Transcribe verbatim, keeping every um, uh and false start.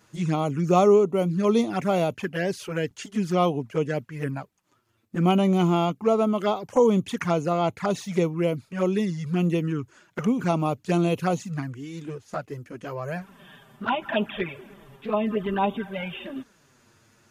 ဒီဟာလူသားတို့အတွက်မျှော်လင့်အားထားရဖြစ်တဲ့ဆိုတဲ့ချီးကျူးစကားကိုပြောကြားပြီးတဲ့နောက်မြန်မာနိုင်ငံဟာကုလသမဂ္ဂအဖွဲ့ဝင်ဖြစ်ခါစားကထားရှိခဲ့ပြီးတဲ့မျှော်လင့်ရည်မှန်းချက်မျိုးအခုအခါမှာပြန်လည်ထားရှိနိုင်ပြီလို့စတင်ပြောကြားပါတယ် My country joined the United Nations